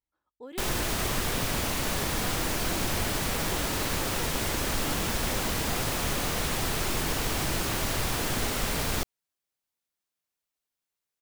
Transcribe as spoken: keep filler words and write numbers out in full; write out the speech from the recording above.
ഒരു